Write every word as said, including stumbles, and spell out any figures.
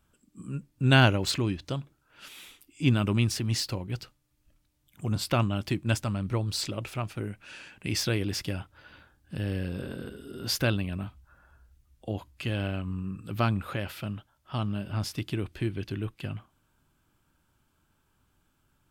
nära att slå ut den innan de inser misstaget. Och den stannar typ nästan med en bromsladd framför de israeliska eh, ställningarna. Och eh, vagnchefen, han, han sticker upp huvudet ur luckan.